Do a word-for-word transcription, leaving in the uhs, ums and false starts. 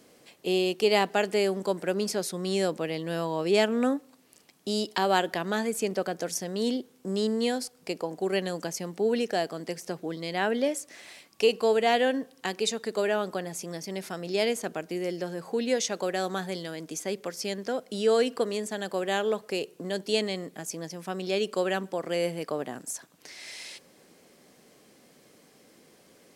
eh, que era parte de un compromiso asumido por el nuevo gobierno y abarca más de ciento catorce mil niños que concurren a educación pública de contextos vulnerables, que cobraron, aquellos que cobraban con asignaciones familiares a partir del dos de julio, ya ha cobrado más del noventa y seis por ciento y hoy comienzan a cobrar los que no tienen asignación familiar y cobran por redes de cobranza.